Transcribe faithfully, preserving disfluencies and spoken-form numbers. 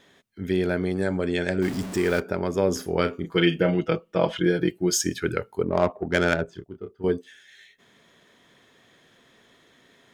véleményem, vagy ilyen előítéletem az az volt, mikor így bemutatta a Friderikus így, hogy akkor na, akkor generációkutató, hogy